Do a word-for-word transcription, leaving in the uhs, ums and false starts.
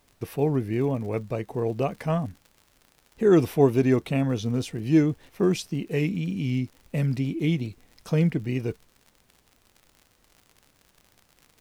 the full review on web bike world dot com. Here are the four video cameras in this review. First, the A E E M D eighty, claimed to be the